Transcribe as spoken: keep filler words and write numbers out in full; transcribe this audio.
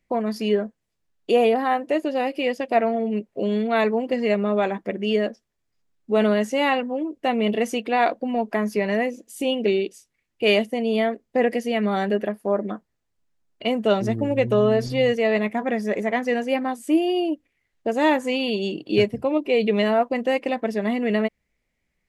conocido. Y ellos antes, tú sabes que ellos sacaron un, un álbum que se llama Balas Perdidas. Bueno, ese álbum también recicla como canciones de singles que ellas tenían, pero que se llamaban de otra forma. Entonces, como que todo eso yo Mm. decía, ven acá, pero esa, esa canción no se llama así, cosas así. Y, y es como que yo me daba cuenta de que las personas genuinamente